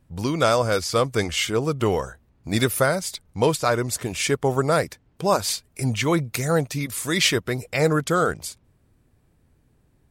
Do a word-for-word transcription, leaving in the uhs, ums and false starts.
Blue Nile has something she'll adore. Need it fast? Most items can ship overnight. Plus, enjoy guaranteed free shipping and returns.